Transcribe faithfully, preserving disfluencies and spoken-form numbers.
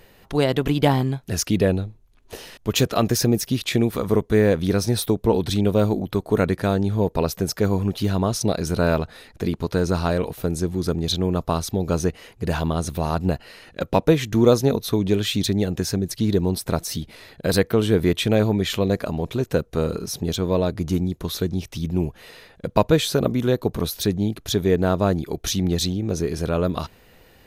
Puje, dobrý den. Hezký den. Počet antisemitských činů v Evropě výrazně stoupl od říjnového útoku radikálního palestinského hnutí Hamas na Izrael, který poté zahájil ofenzivu zaměřenou na pásmo Gazy, kde Hamas vládne. Papež důrazně odsoudil šíření antisemitských demonstrací. Řekl, že většina jeho myšlenek a modliteb směřovala k dění posledních týdnů. Papež se nabídl jako prostředník při vyjednávání o příměří mezi Izraelem a